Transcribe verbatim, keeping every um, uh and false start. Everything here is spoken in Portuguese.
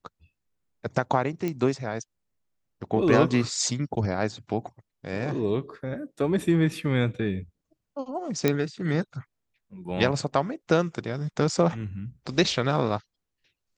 Tá quarenta e dois reais. Eu Ô, comprei ela de louco. cinco reais e pouco. Ô, É, louco. É, toma esse investimento aí. bom, esse é investimento. E Bom. ela só tá aumentando, tá ligado? Então eu só Uhum. tô deixando ela lá.